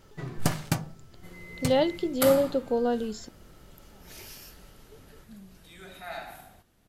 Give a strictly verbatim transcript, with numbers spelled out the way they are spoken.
Ляльки делают укол Алисы.